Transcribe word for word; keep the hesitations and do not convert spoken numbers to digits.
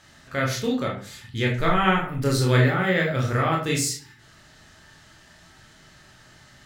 Така штука, яка дозволяє гратись